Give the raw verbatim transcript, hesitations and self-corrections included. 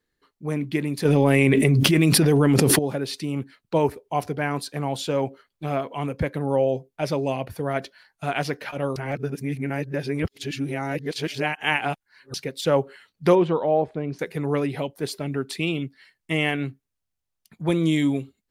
when getting to the lane and getting to the rim with a full head of steam, both off the bounce and also uh, on the pick and roll as a lob threat, uh, as a cutter. So those are all things that can really help this Thunder team. And when you